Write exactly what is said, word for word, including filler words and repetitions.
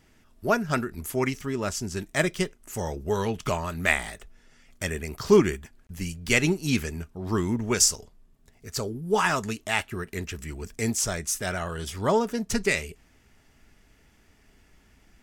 one hundred forty-three lessons in etiquette for a world gone mad. And it included the Getting Even rude whistle. It's a wildly accurate interview with insights that are as relevant today